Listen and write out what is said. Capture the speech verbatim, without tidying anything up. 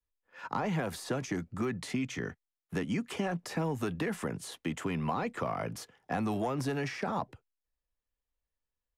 I have such a good teacher that you can't tell the difference between my cards and the ones in a shop.